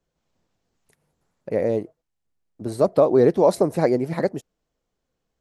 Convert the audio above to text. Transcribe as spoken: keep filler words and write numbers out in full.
يعني بالظبط اه. ويا ريته اصلا في ح- يعني في حاجات مش